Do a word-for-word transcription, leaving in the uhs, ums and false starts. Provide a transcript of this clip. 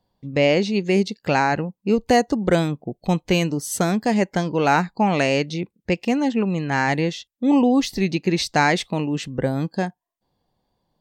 bege e verde claro, e o teto branco, contendo sanca retangular com L E D, pequenas luminárias, um lustre de cristais com luz branca,